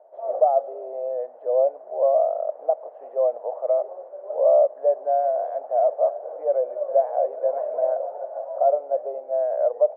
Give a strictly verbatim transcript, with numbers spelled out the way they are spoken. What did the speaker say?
وبعض الجوانب ونقص في جوانب أخرى، وبلادنا عندها آفاق كبيرة للفلاحة. إذا نحن قارنا بين ربط